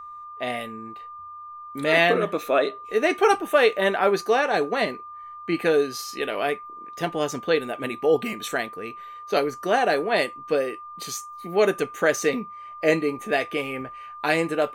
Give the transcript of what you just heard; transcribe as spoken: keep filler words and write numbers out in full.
And man, they put up a fight. They put up a fight, and I was glad I went because, you know, I Temple hasn't played in that many bowl games, frankly. So I was glad I went, but just what a depressing ending to that game. I ended up